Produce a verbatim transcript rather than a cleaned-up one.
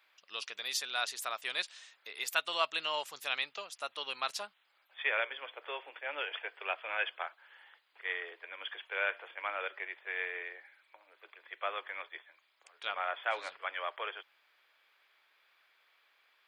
los que tenéis en las instalaciones. ¿Está todo a pleno funcionamiento? ¿Está todo en marcha? Sí, ahora mismo está todo funcionando, excepto la zona de spa, que tenemos que esperar esta semana a ver qué dice bueno, desde el Principado, qué nos dicen. El claro. tema de las saunas, el baño de vapor, eso